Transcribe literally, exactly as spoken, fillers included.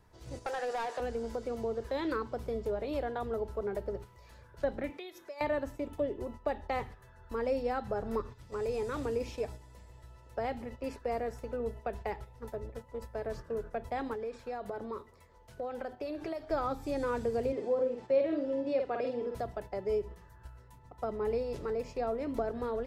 இப்போ நடக்குது ஆயிரத்தி தொள்ளாயிரத்தி முப்பத்தி ஒம்பது டு நாற்பத்தஞ்சு வரை இரண்டாம் உலகப் போர் நடக்குது. இப்போ பிரிட்டிஷ் பேரரசிற்குள் உட்பட்ட மலேயா பர்மா, மலேயானா மலேசியா, இப்போ பிரிட்டிஷ் பேரரசுகள் உட்பட்ட அப்போ பிரிட்டிஷ் பேரரசுகள் உட்பட்ட மலேசியா பர்மா போன்ற தென்கிழக்கு ஆசிய நாடுகளில் ஒரு பெரும் இந்திய படை நிறுத்தப்பட்டது. அப்போ மலே மலேசியாவிலையும் பர்மாவிலையும்